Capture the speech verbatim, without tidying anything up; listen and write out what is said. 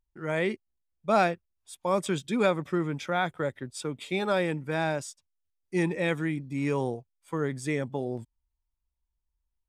right? But sponsors do have a proven track record. So can I invest in every deal, for example,